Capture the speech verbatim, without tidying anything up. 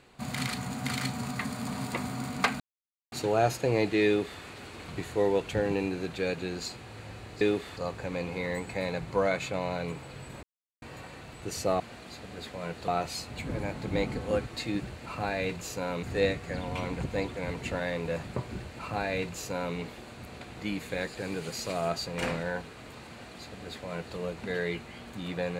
So the last thing I do before we'll turn into the judges, I'll come in here and kind of brush on the saw. So I just want to toss, try not to make it look too, hide some thick. I don't want them to think that I'm trying to hide some defect under the sauce anywhere. So I just want it to look very even.